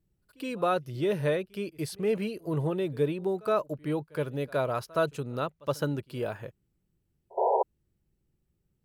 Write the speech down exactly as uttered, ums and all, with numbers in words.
की बात ये है कि इसमें भी उन्होंने गरीबों का उपयोग करने का रास्ता चुनना पसंद किया है।